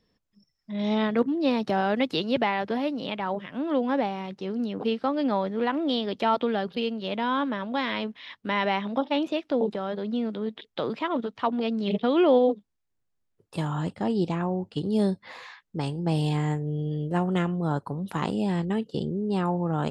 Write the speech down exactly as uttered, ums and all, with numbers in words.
À đúng nha, trời ơi nói chuyện với bà là tôi thấy nhẹ đầu hẳn luôn á bà, chịu nhiều khi có cái người tôi lắng nghe rồi cho tôi lời khuyên vậy đó mà không có ai, mà bà không có phán xét tôi, trời ơi, tự nhiên tôi tự khắc là tôi thông ra nhiều thứ luôn. Trời ơi, có gì đâu, kiểu như bạn bè lâu năm rồi cũng phải à, nói chuyện với nhau rồi